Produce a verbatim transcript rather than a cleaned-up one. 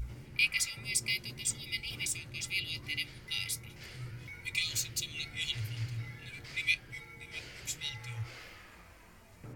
Eikä se ole myöskään tuota Suomen ihmisoikeusvelvoitteiden mukaista. Mikä on sitten semmoinen ihan valtio? Nime, nime yksi valtio.